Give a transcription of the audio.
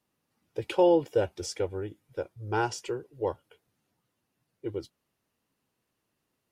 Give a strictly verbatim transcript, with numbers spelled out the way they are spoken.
They called that discovery the "master work". It was